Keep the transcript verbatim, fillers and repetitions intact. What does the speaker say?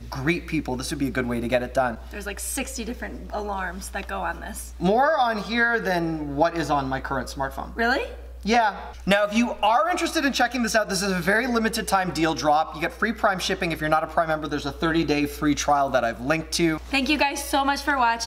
greet people, this would be a good way to get it done. There's like sixty different alarms that go on this. More on here than what is on my current smartphone. Really? Yeah. Now, if you are interested in checking this out, this is a very limited time deal drop. You get free Prime shipping. If you're not a Prime member, there's a thirty day free trial that I've linked to. Thank you guys so much for watching.